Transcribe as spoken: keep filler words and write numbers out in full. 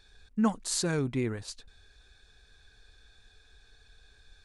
Not so, dearest.